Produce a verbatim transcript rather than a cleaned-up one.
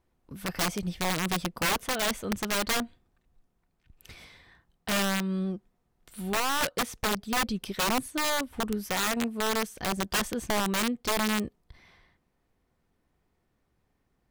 weiß ich nicht, werden irgendwelche Gore zerreißt und so weiter. Ähm, wo ist bei dir die Grenze, wo du sagen würdest, also das ist ein Moment, den